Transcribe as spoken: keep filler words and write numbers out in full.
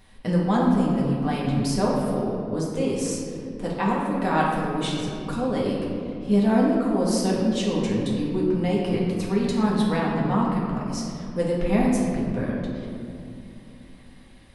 And the one thing that he blamed himself for was this, that out of regard for the wishes of a colleague, he had only caused certain children to be whipped naked three times round the marketplace where their parents had been burned,